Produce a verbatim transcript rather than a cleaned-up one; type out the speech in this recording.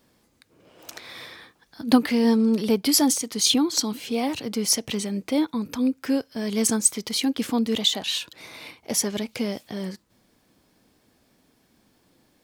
Donc, euh, les deux institutions sont fières de se présenter en tant que euh, les institutions qui font de recherche. Et c'est vrai que euh,